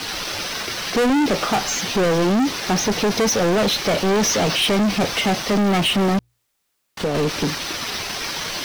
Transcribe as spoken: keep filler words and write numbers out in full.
During the court's hearing, prosecutors alleged that Wu's action had threatened national security.